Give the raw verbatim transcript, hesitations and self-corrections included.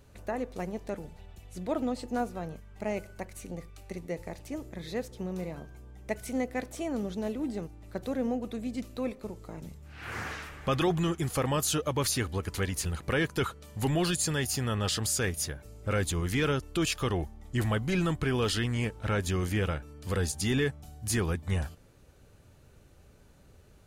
портале планета точка ру. Сбор носит название «Проект тактильных три дэ картин Ржевский мемориал». Тактильная картина нужна людям, которые могут увидеть только руками. Подробную информацию обо всех благотворительных проектах вы можете найти на нашем сайте радиовера точка ру и в мобильном приложении «Радио Вера» в разделе «Дело дня».